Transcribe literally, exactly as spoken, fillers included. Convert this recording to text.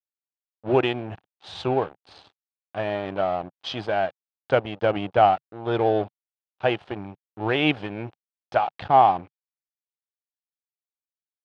wooden swords. And um, she's at w w w dot little dash raven dot com.